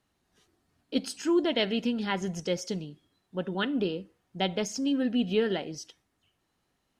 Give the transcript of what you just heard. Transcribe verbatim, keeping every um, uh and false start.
It's true that everything has its destiny, but one day that destiny will be realized.